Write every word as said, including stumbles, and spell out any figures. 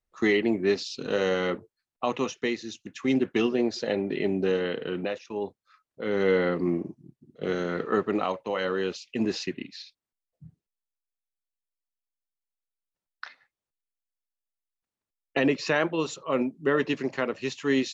creating this uh, outdoor spaces between the buildings and in the uh, natural um, uh, urban outdoor areas in the cities. And examples on very different kind of histories